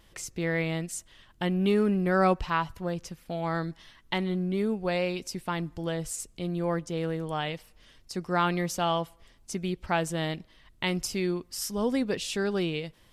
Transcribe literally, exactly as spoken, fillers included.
experience, a new neural pathway to form, and a new way to find bliss in your daily life, to ground yourself, to be present, and to slowly but surely